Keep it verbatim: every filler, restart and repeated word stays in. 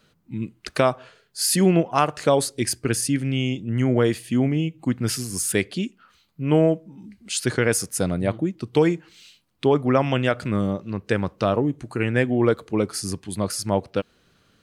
м- така силно артхаус, експресивни New Wave филми, които не са за всеки, но ще се харесат се на някой. Та той, той е голям маняк на, на тема Таро и покрай него лека по лека се запознах с малката